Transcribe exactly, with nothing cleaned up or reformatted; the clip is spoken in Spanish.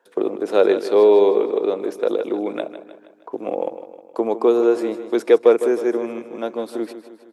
por dónde sale el sol, o dónde está la luna, como, como cosas así, pues que aparte de ser un, una construcción